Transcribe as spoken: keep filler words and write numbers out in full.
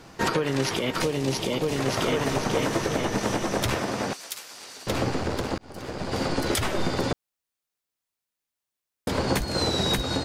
Quit in this game, quit in this game, quit in this game, in this game, in this game.